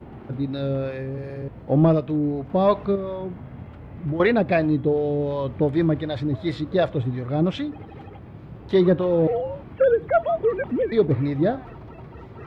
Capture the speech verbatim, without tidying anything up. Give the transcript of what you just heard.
την ε, ομάδα του ΠΑΟΚ μπορεί να κάνει το, το βήμα και να συνεχίσει και αυτό στη διοργάνωση. Και για το δύο παιχνίδια